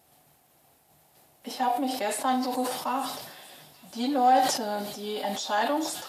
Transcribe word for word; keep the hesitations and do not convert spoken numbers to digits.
Ich habe mich gestern so gefragt, die Leute, die Entscheidungsträger